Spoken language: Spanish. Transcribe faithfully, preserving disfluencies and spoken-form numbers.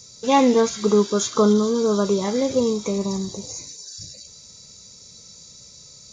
en dos grupos con número variable de integrantes.